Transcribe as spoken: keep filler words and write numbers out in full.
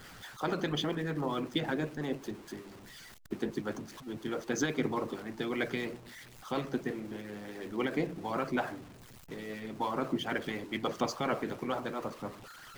خلطة البشاميل ديت، ما هو في حاجات تانية بتت بت- بتبقى بتبقى في تذاكر برضه. يعني انت يقول لك ايه، خلطة ال بيقول لك ايه، بهارات لحمي، إيه بهارات مش عارف ايه، بيبقى في تذكرة كده، كل واحدة لها تذكرة.